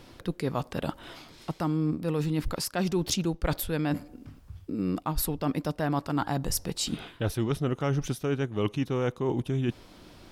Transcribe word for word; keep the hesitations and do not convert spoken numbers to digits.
Tukiva teda. A tam vyloženě v, s každou třídou pracujeme a jsou tam i ta témata na e-bezpečí. Já si vůbec nedokážu představit, jak velký to je jako u těch dětí.